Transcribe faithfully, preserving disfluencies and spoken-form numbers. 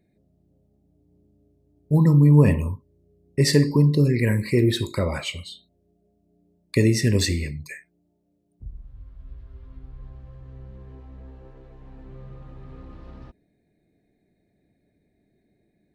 Uno muy bueno es el cuento del granjero y sus caballos, que dice lo siguiente.